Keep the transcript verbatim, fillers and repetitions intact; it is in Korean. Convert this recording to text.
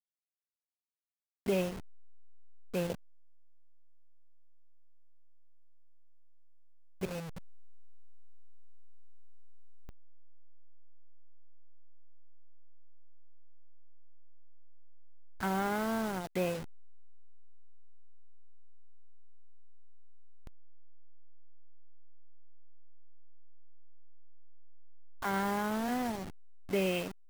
네. 네. 네. 아 네. 아 네.